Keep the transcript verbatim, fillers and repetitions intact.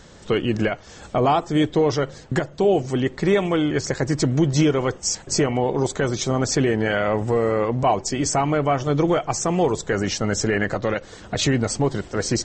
что и для Латвии тоже. Готов ли Кремль, если хотите, будировать тему русскоязычного населения в Балтии? И самое важное другое, а само русскоязычное население, которое, очевидно, смотрит российские